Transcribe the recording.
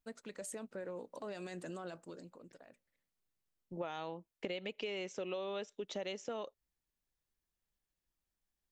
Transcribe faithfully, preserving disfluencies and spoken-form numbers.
una explicación, pero obviamente no la pude encontrar. Wow, créeme que solo escuchar eso